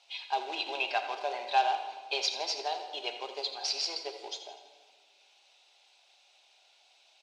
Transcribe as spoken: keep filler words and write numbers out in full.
Avui única porta d'entrada, és més gran i de portes massisses de fusta.